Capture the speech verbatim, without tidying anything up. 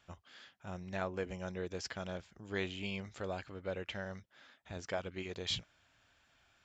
um, now living under this kind of regime, for lack of a better term, has got to be additional.